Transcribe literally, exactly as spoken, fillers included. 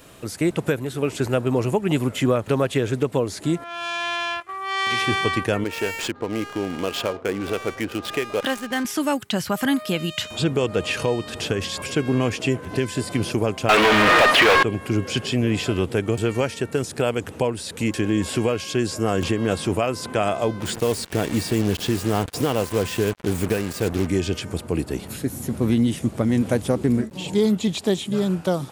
to pewnie Suwalszczyzna by może w ogóle nie wróciła do macierzy, do Polski. Dzisiaj spotykamy się przy pomniku marszałka Józefa Piłsudskiego. Prezydent Suwałk Czesław Rękiewicz. Żeby oddać hołd, cześć, w szczególności tym wszystkim Suwalczanom, patriotom, którzy przyczynili się do tego, że właśnie ten skrawek polski, czyli Suwalszczyzna, ziemia suwalska, augustowska i Sejneszczyzna znalazła się w granicach drugiej Rzeczypospolitej. Wszyscy powinniśmy pamiętać o tym. Święcić te święta.